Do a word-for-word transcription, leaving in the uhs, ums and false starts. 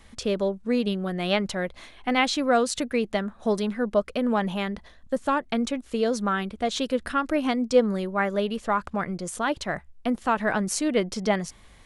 table reading when they entered, and as she rose to greet them, holding her book in one hand, the thought entered Theo's mind that she could comprehend dimly why Lady Throckmorton disliked her, and thought her unsuited to Dennis.